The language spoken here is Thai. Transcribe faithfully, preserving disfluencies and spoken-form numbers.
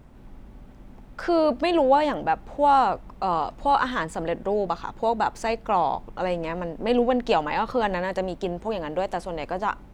คือไม่รู้ว่าอย่างแบบพวกเอ่อพวกอาหารสำเร็จรูปอะค่ะพวกแบบไส้กรอกอะไรเงี้ยมันไม่รู้มันเกี่ยวไหมก็คืออันนั้นจะมีกินพวกอย่างนั้นด้วยแต่ส่วนใหญ่ก็จะ